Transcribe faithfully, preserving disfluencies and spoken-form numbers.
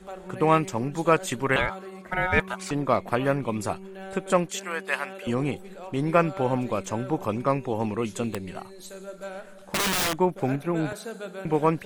그동안 정부가 지불해 백신과 관련 검사, 특정 치료에 대한 비용이 민간보험과 정부 건강보험으로 이전됩니다. 코로나십구 공중보건